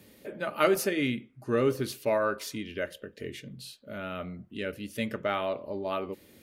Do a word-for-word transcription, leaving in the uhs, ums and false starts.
No, I would say growth has far exceeded expectations. Um, you know, if you think about a lot of the